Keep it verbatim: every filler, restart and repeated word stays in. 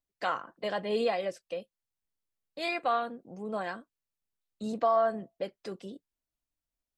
그러니까 내가 내일 알려줄게. 일 번 문어야. 이 번 메뚜기.